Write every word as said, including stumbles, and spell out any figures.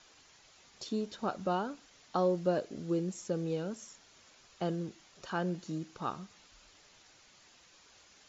Tee Tua Ba Albert Winsemius and Tan Gee Paw